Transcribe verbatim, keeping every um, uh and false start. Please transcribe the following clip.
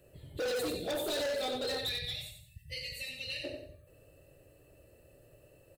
तो ऐसी बहुत सारे एग्जाम्पल है हमारे पास। एक एग्जाम्पल है